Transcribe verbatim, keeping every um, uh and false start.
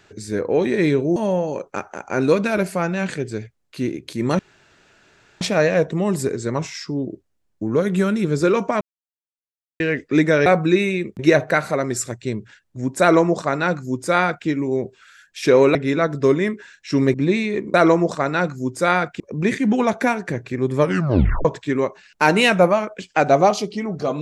זה או יאירו, או... אני לא יודע לפענח את זה, כי, כי מה שהיה אתמול זה, זה משהו שהוא הוא לא הגיוני, וזה לא פעם ליגה רגילה בלי הגיע ככה למשחקים. קבוצה לא מוכנה, קבוצה כאילו שעולה גילה גדולים, שהוא מגלי, לא מוכנה, קבוצה, בלי חיבור לקרקע, כאילו דברים, כאילו, אני הדבר, הדבר שכאילו גם